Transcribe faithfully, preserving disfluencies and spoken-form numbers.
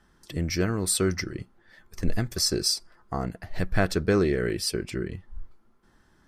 in general surgery with an emphasis on hepatobiliary surgery.